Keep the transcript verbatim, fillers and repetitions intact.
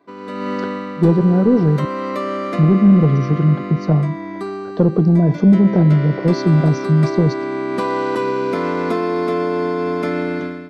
Ядерное оружие – невиданным разрушительным потенциалом, который поднимает фундаментальные вопросы нравственной устройства.